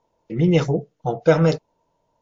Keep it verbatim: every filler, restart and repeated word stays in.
Les minéraux en permettent